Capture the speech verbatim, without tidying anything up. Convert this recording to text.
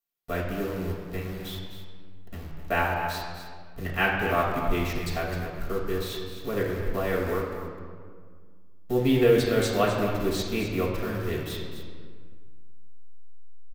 by dealing with things and facts and active occupations having a purpose, whether in play or work, will be those most likely to escape the alternatives.